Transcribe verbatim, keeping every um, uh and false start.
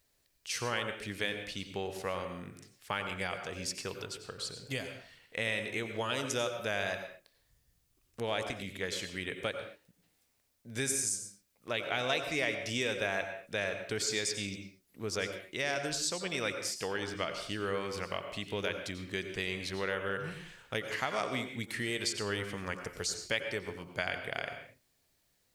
trying to prevent people from finding out that he's killed this person. Yeah. And it winds up that, well, I think you guys should read it, but this is, like, I like the idea that, that Dostoevsky was like, yeah, there's so many, like, stories about heroes and about people that do good things or whatever. Like, how about we, we create a story from, like, the perspective of a bad guy?